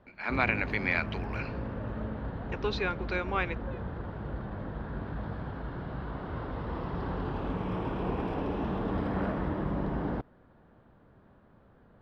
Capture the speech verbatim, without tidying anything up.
hämärän ja pimeän tullen. Ja tosiaan, kuten jo mainittu,